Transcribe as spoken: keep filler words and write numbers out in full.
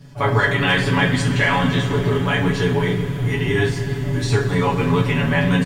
I recognize there might be some challenges with the language the way it is. We're certainly open looking at amendments.